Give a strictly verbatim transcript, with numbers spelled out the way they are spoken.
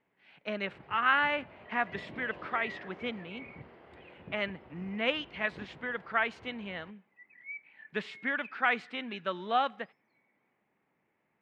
And if I have the Spirit of Christ within me, and Nate has the Spirit of Christ in him, the Spirit of Christ in me, the love that